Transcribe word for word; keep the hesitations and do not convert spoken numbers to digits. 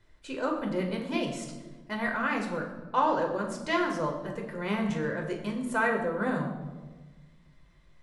She opened it in haste, and her eyes were all at once dazzled at the grandeur of the inside of the room.